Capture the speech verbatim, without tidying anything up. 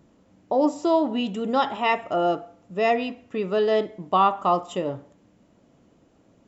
also we do not have a very prevalent bar culture